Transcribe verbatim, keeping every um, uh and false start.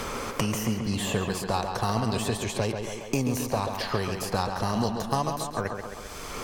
D C B service dot com and their sister site in stock trades dot com. Look, comics are